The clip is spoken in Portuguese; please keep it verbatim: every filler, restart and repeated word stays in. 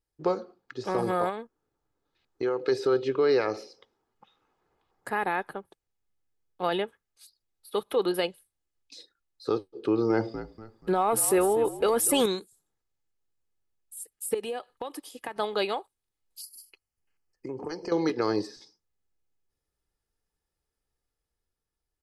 de São Paulo Aham. e uma pessoa de Goiás. Caraca. Olha, sortudos, hein? Sortudo, né? Nossa, eu, eu assim, seria quanto que cada um ganhou? Cinquenta e um milhões.